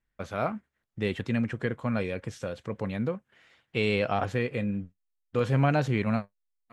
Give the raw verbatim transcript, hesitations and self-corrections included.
pasada. De hecho, tiene mucho que ver con la idea que estás proponiendo. Eh, hace en dos semanas se vieron una